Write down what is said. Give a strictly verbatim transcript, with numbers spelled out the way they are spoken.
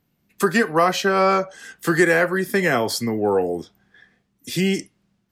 Forget Russia. Forget everything else in the world. He